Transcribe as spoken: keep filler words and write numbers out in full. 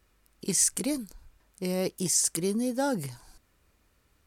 Iskrin. Det er Iskrin i dag.